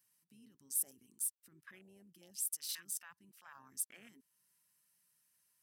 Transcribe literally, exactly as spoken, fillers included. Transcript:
Beatable savings, from premium gifts to show-stopping flowers and